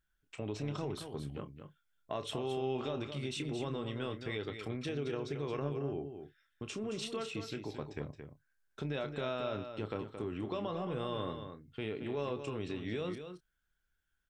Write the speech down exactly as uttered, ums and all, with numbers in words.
정도 생각하고 있었거든요. 아, 저가 느끼기에 십오만 원이면 되게 약간 경제적이라고 생각을 하고 뭐 충분히 시도할 수 있을 것 같아요. 근데 약간 약간 그 요가만 하면 그 요가 좀 이제 유연